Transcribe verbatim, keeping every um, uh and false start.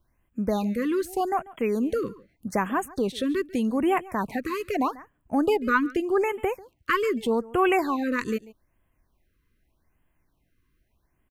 ᱵᱮᱝᱜᱟᱞᱩᱨ ᱥᱮᱱᱚᱜ ᱴᱨᱮᱱ ᱫᱚ ᱡᱟᱦᱟᱸ ᱥᱴᱮᱥᱚᱱ ᱨᱮ ᱛᱤᱸᱜᱩ ᱨᱮᱭᱟᱜ ᱠᱟᱛᱷᱟ ᱛᱟᱦᱮᱸ ᱠᱟᱱᱟ ᱚᱸᱰᱮ ᱵᱟᱝ ᱛᱤᱸᱜᱩ ᱞᱮᱱᱛᱮ ᱟᱞᱮ ᱡᱚᱛᱚ ᱞᱮ ᱦᱟᱦᱟᱲᱟᱜ ᱞᱮᱱᱟ ᱾